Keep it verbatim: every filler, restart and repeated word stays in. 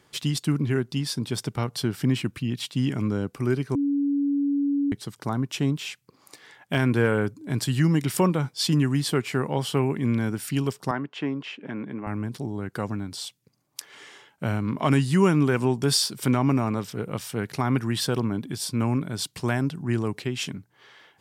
PhD student here at Decent, just about to finish your PhD on the political effects of climate change. And uh, and to you, Mikkel Funder, senior researcher also in uh, the field of climate change and environmental uh, governance. Um, on a U N level, this phenomenon of, of uh, climate resettlement is known as planned relocation.